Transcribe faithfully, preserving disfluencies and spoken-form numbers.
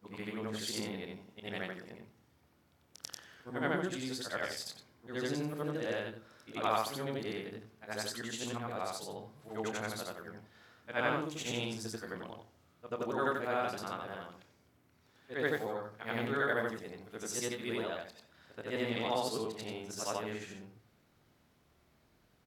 Okay, we don't see it in, in everything. Remember Jesus Christ, risen from the dead, the offspring of David, as preached in the gospel, for which I am suffering, bound with chains as a criminal. The word of God is not bound. Therefore, I endure everything for the sake of the elect, that they may also obtain the salvation